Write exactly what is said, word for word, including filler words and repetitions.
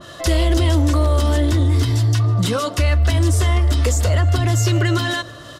Hacerme un gol. Yo que pensé que esta era para siempre mala.